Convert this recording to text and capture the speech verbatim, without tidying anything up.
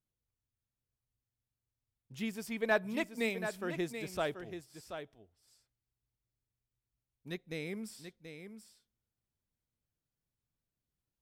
Jesus even had Jesus nicknames, even had for, nicknames his disciples. for his disciples. Nicknames. Nicknames.